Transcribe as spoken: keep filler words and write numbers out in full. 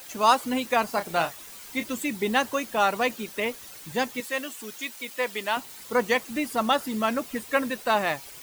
ਵਿਸ਼ਵਾਸ ਨਹੀਂ ਕਰ ਸਕਦਾ ਕਿ ਤੁਸੀਂ ਬਿਨਾਂ ਕੋਈ ਕਾਰਵਾਈ ਕੀਤੇ ਜਾਂ ਕਿਸੇ ਨੂੰ ਸੂਚਿਤ ਕੀਤੇ ਬਿਨਾਂ ਪ੍ਰੋਜੈਕਟ ਦੀ ਸਮਾਂ ਸੀਮਾ ਨੂੰ ਖਿਸਕਣ ਦਿੱਤਾ ਹੈ।